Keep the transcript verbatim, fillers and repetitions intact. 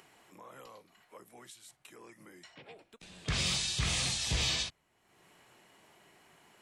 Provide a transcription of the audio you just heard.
My, um, my voice is killing me. Oh.